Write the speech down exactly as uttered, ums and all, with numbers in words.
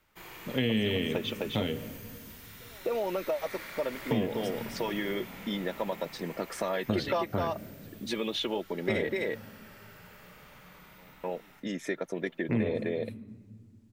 えー、最初最初、はい、でもなんか後から見てみると、うん、そういういい仲間たちにもたくさん会えて、結果、はい、自分の志望校に向けて、はい、いい生活もできてるので、うん